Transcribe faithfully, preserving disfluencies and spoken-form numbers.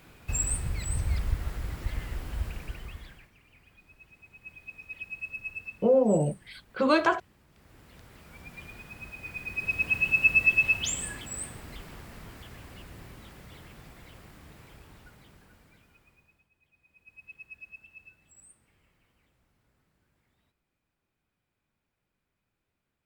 오, 그걸 딱,